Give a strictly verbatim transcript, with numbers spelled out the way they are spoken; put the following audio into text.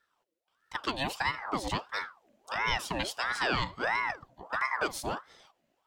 Taky nevím, zřejmě, já si myslím, že obecně